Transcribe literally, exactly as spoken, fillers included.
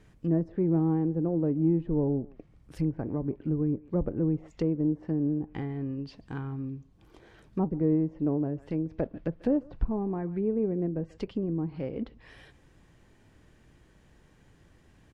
nursery rhymes and all the usual things like Robert Louis, Robert Louis Stevenson and um, Mother Goose and all those things. But the first poem I really remember sticking in my head